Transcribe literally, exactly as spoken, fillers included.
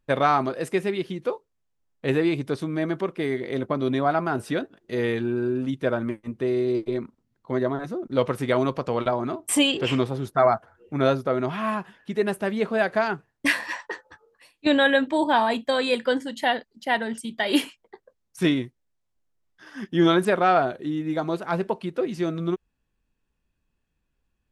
cerrábamos. Es que ese viejito, ese viejito es un meme porque él, cuando uno iba a la mansión, él literalmente, eh, ¿cómo llaman eso? Lo perseguía a uno para todos lados, ¿no? Sí, Entonces uno se asustaba, uno se asustaba y uno, ¡ah! Quiten a este viejo de acá. y uno lo empujaba y todo, y él con su cha- charolcita ahí. Sí, y uno lo encerraba. Y digamos, hace poquito hicieron un